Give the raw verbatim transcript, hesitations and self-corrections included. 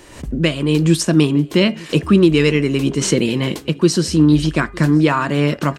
bene, giustamente, e quindi di avere delle vite serene, e questo significa cambiare proprio